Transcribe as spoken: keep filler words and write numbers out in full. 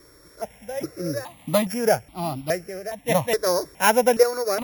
दही चिउरा दही चिउरा दही चिउरा त्यस्तो आज त ल्याउनु भयो